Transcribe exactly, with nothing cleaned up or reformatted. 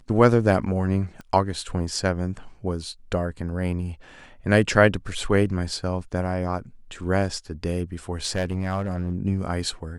The weather that morning, August twenty-seventh, was dark and rainy, and I tried to persuade myself that I ought to rest a day before setting out on a new ice work.